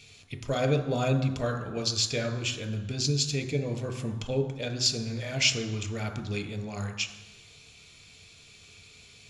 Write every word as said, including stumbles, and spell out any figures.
A private line department was established, and the business taken over from Pope, Edison, and Ashley was rapidly enlarged.